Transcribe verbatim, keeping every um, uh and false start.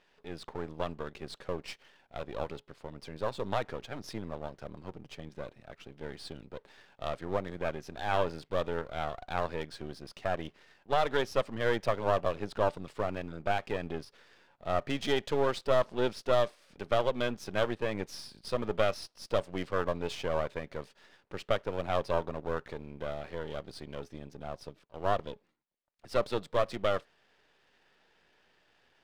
is Corey Lundberg, his coach out of the Altus Performance Center. He's also my coach. I haven't seen him in a long time. I'm hoping to change that actually very soon. But uh, if you're wondering who that is, and Al is his brother, Al, Al Higgs, who is his caddy. A lot of great stuff from Harry, talking a lot about his golf on the front end, and the back end is uh, P G A Tour stuff, live stuff, developments, and everything. It's some of the best stuff we've heard on this show, I think, of perspective on how it's all going to work, and uh, Harry obviously knows the ins and outs of a lot of it. This episode is brought to you by our